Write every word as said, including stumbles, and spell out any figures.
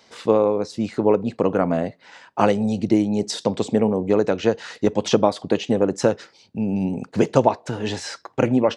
v, ve svých volebních programech, ale nikdy nic v tomto směru neudělali, takže je potřeba skutečně velice mm, kvitovat, že první vlaštovka